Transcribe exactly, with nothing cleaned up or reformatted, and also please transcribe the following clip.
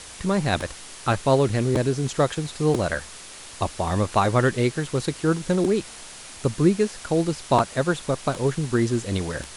To my habit, I followed Henrietta's instructions to the letter. A farm of five hundred acres was secured within a week. The bleakest, coldest spot ever swept by ocean breezes anywhere,